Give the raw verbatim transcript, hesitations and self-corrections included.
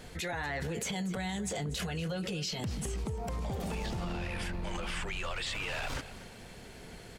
Drive with ten brands and twenty locations. Always live on the free Odyssey app.